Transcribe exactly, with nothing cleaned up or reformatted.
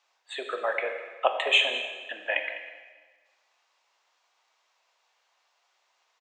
supermarket, optician, and bank.